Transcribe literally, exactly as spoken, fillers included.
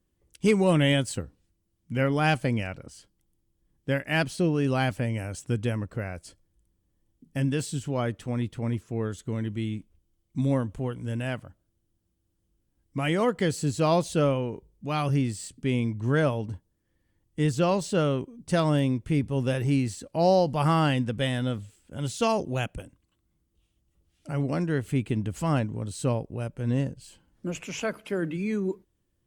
He won't answer. They're laughing at us. They're absolutely laughing at us, the Democrats. And this is why twenty twenty-four is going to be more important than ever. Mayorkas is also, while he's being grilled, is also telling people that he's all behind the ban of an assault weapon. I wonder if he can define what assault weapon is. Mister Secretary, do you